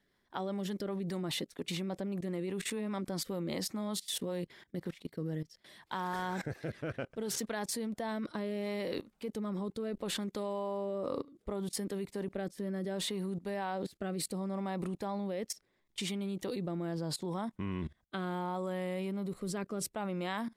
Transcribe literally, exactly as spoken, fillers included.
ale môžem to robiť doma všetko. Čiže ma tam nikto nevyrušuje, mám tam svoju miestnosť, svoj mekočký koberec. A proste pracujem tam a je, keď to mám hotové, pošlem to producentovi, ktorý pracuje na ďalšej hudbe a spraví z toho normálne brutálnu vec. Čiže není to iba moja zásluha. Mm. Ale jednoducho základ spravím ja,